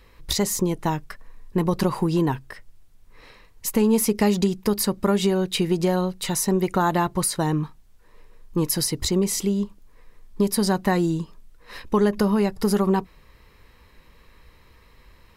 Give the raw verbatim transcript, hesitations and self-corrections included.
Přesně tak, nebo trochu jinak. Stejně si každý to, co prožil či viděl, časem vykládá po svém. Něco si přimyslí, něco zatají, podle toho, jak to zrovna